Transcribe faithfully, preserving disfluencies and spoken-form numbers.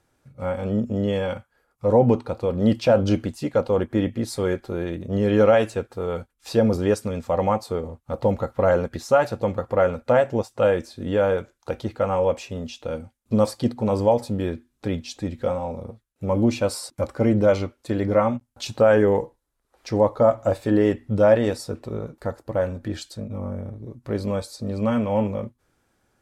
не робот, который, не чат джи пи ти, который переписывает, не рерайтит всем известную информацию о том, как правильно писать, о том, как правильно тайтлы ставить. Я таких каналов вообще не читаю. Навскидку назвал тебе три-четыре канала. Могу сейчас открыть даже Telegram. Читаю чувака Affiliate Darius. Это как правильно пишется, произносится, не знаю, но он